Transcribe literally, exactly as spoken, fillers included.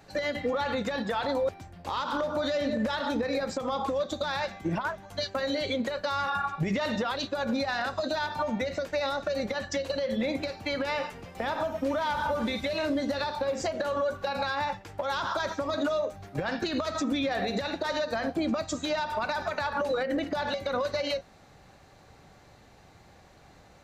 पूरा रिजल्ट जारी हो, आप लोग को जो इंतजार की घड़ी अब समाप्त हो चुका है। बिहार बोर्ड ने पहले इंटर का रिजल्ट जारी कर दिया है। यहाँ पर जो आप लोग देख सकते हैं, यहाँ पे रिजल्ट चेक करें, लिंक एक्टिव है। यहाँ पर पूरा आपको डिटेल में मिल जाएगा कैसे डाउनलोड करना है। और आपका समझ लो घंटी बज चुकी है, रिजल्ट का जो घंटी बज चुकी है। फटाफट आप लोग एडमिट कार्ड लेकर हो जाइए।